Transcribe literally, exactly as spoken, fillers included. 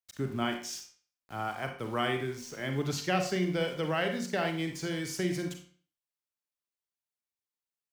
good mates uh, at the Raiders, and we're discussing the, the Raiders going into season